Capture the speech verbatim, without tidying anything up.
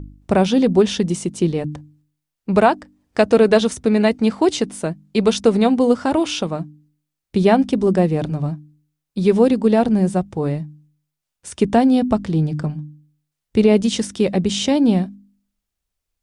Прожили больше десяти лет. Брак, который даже вспоминать не хочется, ибо что в нем было хорошего? Пьянки благоверного. Его регулярные запои. Скитания по клиникам. Периодические обещания